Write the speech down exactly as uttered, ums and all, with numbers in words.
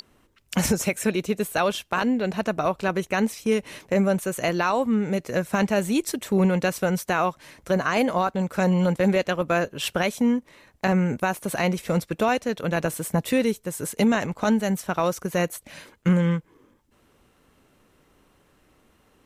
Also Sexualität ist sau spannend und hat aber auch, glaube ich, ganz viel, wenn wir uns das erlauben, mit äh, Fantasie zu tun und dass wir uns da auch drin einordnen können. Und wenn wir darüber sprechen, ähm, was das eigentlich für uns bedeutet, oder das ist natürlich, das ist immer im Konsens vorausgesetzt, mh,